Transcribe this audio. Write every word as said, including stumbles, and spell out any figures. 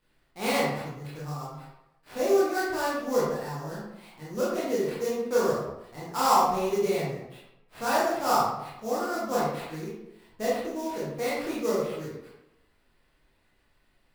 And, said Mister Hobbs, say what your time's worth, Allen, and look into this thing thorough, and I'll pay the damage. Silas Hobbs, corner of Blank Street, vegetables and fancy groceries.